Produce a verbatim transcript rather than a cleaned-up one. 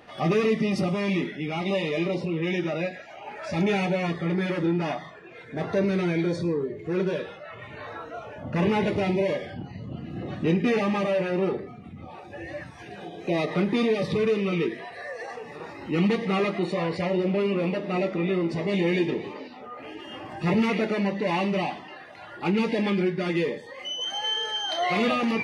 ಅದೇ ರೀತಿ ಸಭೆಯಲ್ಲಿ ಈಗಾಗಲೇ ಎಲ್ಲರ ಹೆಸರು ಹೇಳಿದ್ದಾರೆ. ಸಮಯ ಅಭಾವ ಕಡಿಮೆ ಇರೋದ್ರಿಂದ ಮತ್ತೊಮ್ಮೆ ನಾನು ಎಲ್ಲರ ಹೆಸರು ಹೇಳಿದೆ. ಕರ್ನಾಟಕ ಅಂದ್ರೆ ಎನ್ ಟಿ ರಾಮಾರಾವ್ ಕಂಠೀರವ ಸ್ಟೇಡಿಯಂನಲ್ಲಿ ಎಂಬತ್ನಾಲ್ಕು ಸಾವಿರದ ಒಂಬೈನೂರ ಎಂಬತ್ನಾಲ್ಕರಲ್ಲಿ ಒಂದು ಸಭೆಯಲ್ಲಿ ಹೇಳಿದ್ರು, ಕರ್ನಾಟಕ ಮತ್ತು ಆಂಧ್ರ ಅಣ್ಣ ತಮ್ಮಂದಿರಿದ್ದಾಗೆ, ಕನ್ನಡ